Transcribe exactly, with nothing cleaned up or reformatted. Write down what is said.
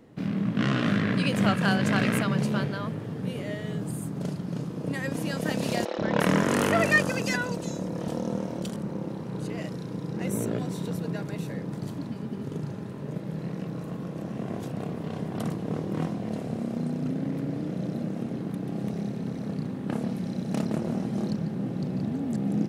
You can tell Tyler's having so much fun, though. He is. You know, it was the only time you guys worked. Oh my god, here we go! Shit. I almost just went down my shirt.